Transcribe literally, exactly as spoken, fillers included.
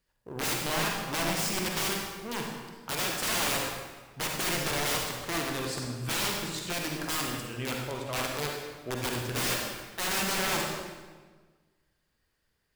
Right now, what we see in the book, hmm, I gotta tell you, that things that I want to prove, and there were some very scathing comments in the New York Post article we'll get into today. And I know